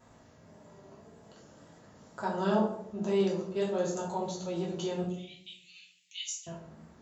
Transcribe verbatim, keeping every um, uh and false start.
канал дэйл первое знакомство евген бро и м песня